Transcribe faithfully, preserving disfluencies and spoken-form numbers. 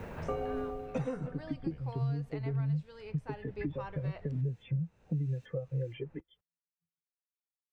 um, a really good cause, and everyone is really excited to be a part of it.